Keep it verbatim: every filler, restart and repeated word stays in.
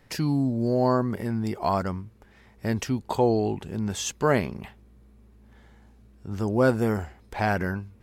too warm in the autumn and too cold in the spring. The weather pattern